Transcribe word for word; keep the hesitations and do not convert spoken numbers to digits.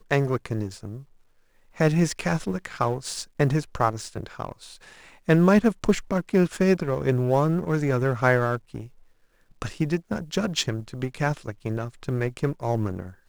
Anglicanism, had his Catholic house and his Protestant house, and might have pushed Barkilphedro in one or the other hierarchy, but he did not judge him to be Catholic enough to make him almoner.